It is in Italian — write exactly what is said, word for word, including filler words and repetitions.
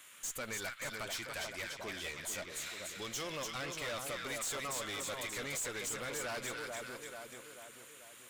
sta nella capacità di accoglienza. Buongiorno anche a Fabrizio Noli, vaticanista del Giornale Radio.